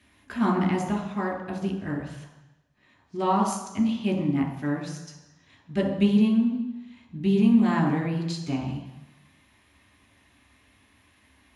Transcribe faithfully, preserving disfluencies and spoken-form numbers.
come as the heart of the earth, lost and hidden at first, but beating, beating louder each day.